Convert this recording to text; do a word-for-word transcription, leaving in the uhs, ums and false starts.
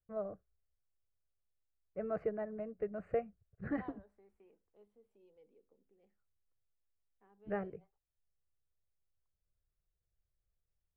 como emocionalmente, no sé. Claro, sí, sí, ese sí medio complejo. A ver, Dale.